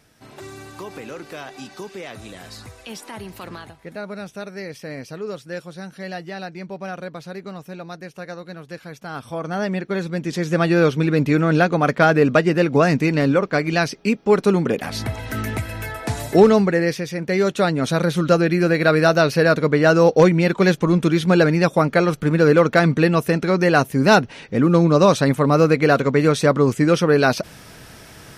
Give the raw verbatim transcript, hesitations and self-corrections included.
COPE Lorca y COPE Águilas. Estar informado. ¿Qué tal? Buenas tardes. Eh, saludos de José Ángel Ayala. Tiempo para repasar y conocer lo más destacado que nos deja esta jornada de miércoles veintiséis de mayo de dos mil veintiuno en la comarca del Valle del Guadentín, en Lorca, Águilas y Puerto Lumbreras. Un hombre de sesenta y ocho años ha resultado herido de gravedad al ser atropellado hoy miércoles por un turismo en la avenida Juan Carlos primero de Lorca, en pleno centro de la ciudad. El ciento doce ha informado de que el atropello se ha producido sobre las